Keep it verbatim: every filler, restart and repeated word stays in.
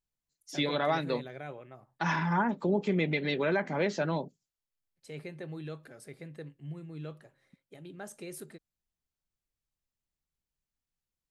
sea, Sigo con el teléfono y grabando. la grabo, no. Ah, como que me, me, me vuela la cabeza, ¿no? Sí, hay gente muy loca, o sea, hay gente muy, muy loca. Y a mí más que eso, que